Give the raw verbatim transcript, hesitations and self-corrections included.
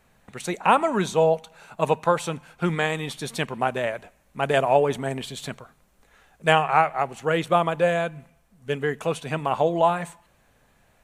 See, I'm a result of a person who managed his temper, my dad. My dad always managed his temper. Now, I, I was raised by my dad, been very close to him my whole life.